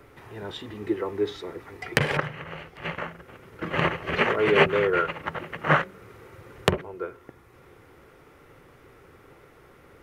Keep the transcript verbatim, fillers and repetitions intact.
And I'll see if you can get it on this side if I can pick it up. It's right in there on the